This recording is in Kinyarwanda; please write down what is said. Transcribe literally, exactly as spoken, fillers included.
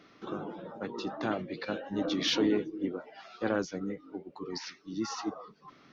batitambika inyigisho ye iba yarazanye ubugorozi iyi si